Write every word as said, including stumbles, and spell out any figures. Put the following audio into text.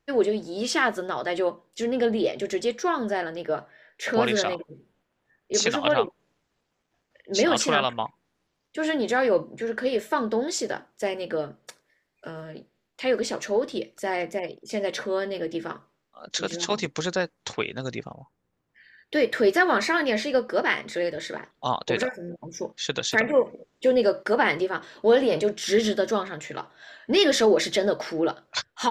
所以我就一下子脑袋就就是那个脸就直接撞在了那个车子的那个，也不是玻璃，没有气囊出来了吗？就是你知道有就是可以放东西的，在那个呃，它有个小抽屉在在现在车那个地方。啊，车抽屉不是在腿那个地方吗？对，腿再往上一点是一个隔板之类的是吧？啊，对的，我不知道怎么描述。是的，是的。反正就就那个隔板的地方，我脸就直直的撞上去了。那个时候我是真的哭了，好